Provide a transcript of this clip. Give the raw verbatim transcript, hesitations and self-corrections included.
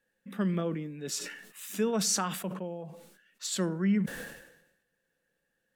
promoting this philosophical, cerebral